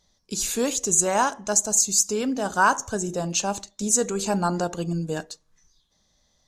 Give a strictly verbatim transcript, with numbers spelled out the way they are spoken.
Ich fürchte sehr, dass das System der Ratspräsidentschaft diese durcheinander bringen wird.